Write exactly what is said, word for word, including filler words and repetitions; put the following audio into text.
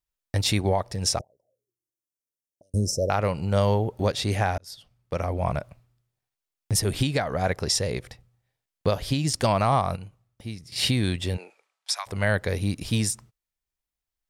And she walked inside. He said, I don't know what she has, but I want it. And so he got radically saved. Well, he's gone on. He's huge in South America. He he's